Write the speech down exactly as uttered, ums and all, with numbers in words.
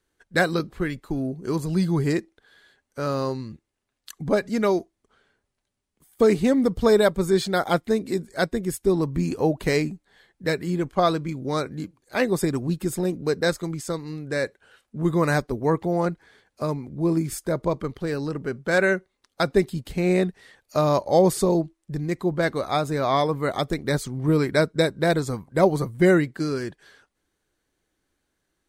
That looked pretty cool. It was a legal hit. Um, but, you know, for him to play that position, I, I think it. I think it's still a be okay. That either probably be one. I ain't gonna say the weakest link, but that's gonna be something that we're gonna have to work on. Um, will he step up and play a little bit better? I think he can. Uh, also, the nickelback with Isaiah Oliver. I think that's really that that that is a that was a very good